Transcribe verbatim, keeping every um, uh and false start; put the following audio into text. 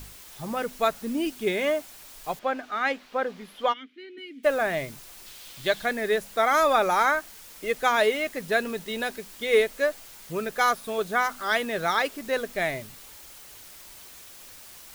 हमर पत्नी के अपन आँखि पर विश्वासे नहीं भेलनि जखन रेस्तरां वाला एकाएक जन्मदिनक केक हुनका सोझा आनि राखि देलकनि।